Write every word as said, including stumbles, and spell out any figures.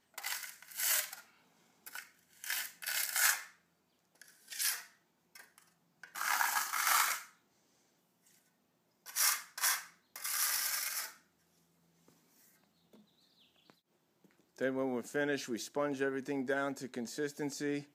Then when we're finished, we sponge everything down to consistency.